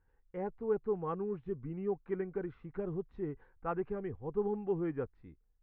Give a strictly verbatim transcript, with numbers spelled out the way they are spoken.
এত এত মানুষ যে বিনিয়োগ কেলেঙ্কারির শিকার হচ্ছে তা দেখে আমি হতভম্ব হয়ে যাচ্ছি।